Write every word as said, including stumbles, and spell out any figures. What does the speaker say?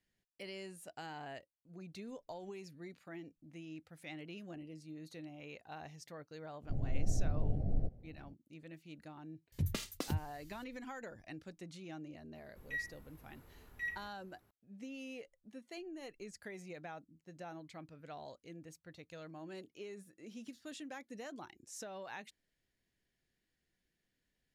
It is, uh, we do always reprint the profanity when it is used in a uh, historically relevant way. So, you know, even if he'd gone uh, gone even harder and put the G on the end there, it would have still been fine. Um, the the thing that is crazy about the Donald Trump of it all in this particular moment is he keeps pushing back the deadline. So actually,